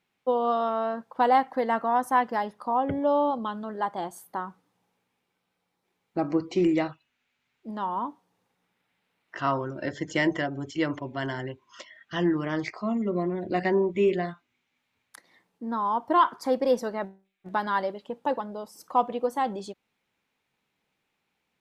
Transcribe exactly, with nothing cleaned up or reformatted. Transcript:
Oh, qual è quella cosa che ha il collo ma non la testa? La bottiglia? No? Cavolo, effettivamente la bottiglia è un po' banale. Allora, al collo, ma non- la candela? No, però ci hai preso che è banale perché poi quando scopri cos'è dici